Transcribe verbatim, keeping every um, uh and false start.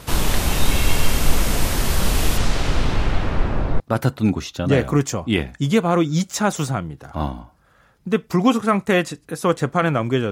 맡았던 곳이잖아요. 네, 그렇죠. 예. 이게 바로 이 차 수사입니다. 어. 근데 불구속 상태에서 재판에 넘겨졌